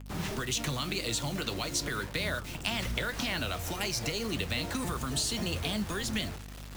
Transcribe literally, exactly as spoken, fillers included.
British Columbia is home to the White Spirit Bear, and Air Canada flies daily to Vancouver from Sydney and Brisbane.